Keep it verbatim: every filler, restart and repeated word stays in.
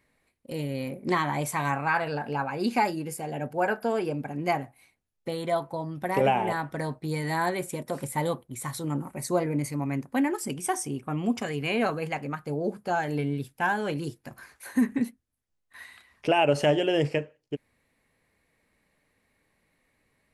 Eh, nada, es agarrar la, la valija e irse al aeropuerto y emprender. Pero comprar Claro. una propiedad es cierto que es algo que quizás uno no resuelve en ese momento. Bueno, no sé, quizás sí, con mucho dinero ves la que más te gusta, el el listado y listo. Claro, o sea, yo le dejé